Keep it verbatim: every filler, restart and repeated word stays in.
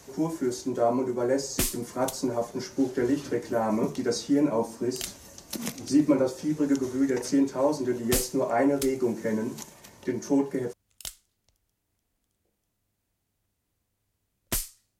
Kurfürstendame und überlässt sich dem fratzenhaften Spuk der Lichtreklame, die das Hirn auffrisst, sieht man das fiebrige Gewühl der Zehntausende, die jetzt nur eine Regung kennen, den Tod geheftet.